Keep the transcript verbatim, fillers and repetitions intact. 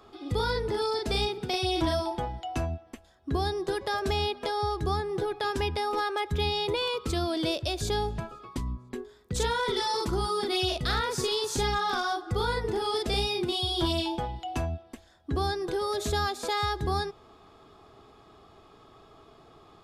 বন্ধুদের পেলো। বন্ধু টমেটো, বন্ধু টমেটো আমার ট্রেনে চলে এসো। চলো ঘুরে আসি সব বন্ধুদের নিয়ে। বন্ধু শসা, বন্ধু